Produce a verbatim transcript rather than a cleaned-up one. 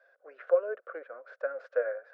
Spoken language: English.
We followed Prudence downstairs.